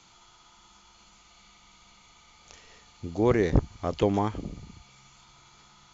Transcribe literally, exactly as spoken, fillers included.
горе от ума